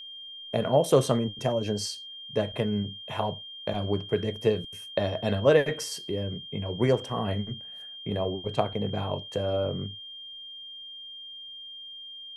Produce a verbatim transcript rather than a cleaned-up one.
and also some intelligence that can help uh, with predictive uh, analytics, um, you know, real time. You know, we're talking about um,